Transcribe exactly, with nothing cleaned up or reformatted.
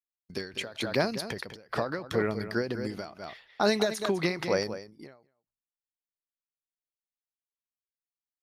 their tractor guns, pick up that cargo, put it on the grid, and move out. I think that's cool gameplay. And, you know,